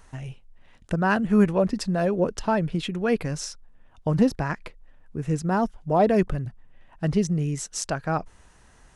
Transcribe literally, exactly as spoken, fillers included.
the man who had wanted to know what time he should wake us, on his back, with his mouth wide open and his knees stuck up.